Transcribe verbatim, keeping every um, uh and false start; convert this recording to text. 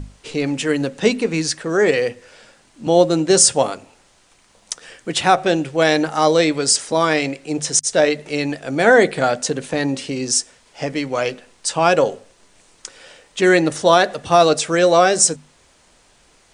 him during the peak of his career more than this one, which happened when Ali was flying interstate in America to defend his heavyweight title. During the flight, the pilots realized that